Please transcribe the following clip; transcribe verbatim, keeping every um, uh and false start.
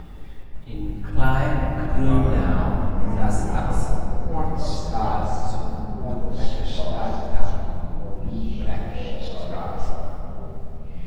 Incline through now, das Achse. Ortsstraße, Ortsstraße, Ortsstraße.